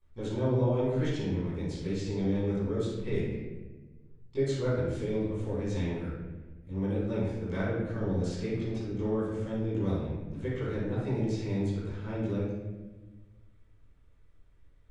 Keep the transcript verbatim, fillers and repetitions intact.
There's no law in Christendom against basting a man with a roast pig. Dick's weapon failed before his anger, and when at length the battered colonel escaped into the door of a friendly dwelling, the victor had nothing in his hands but the hind leg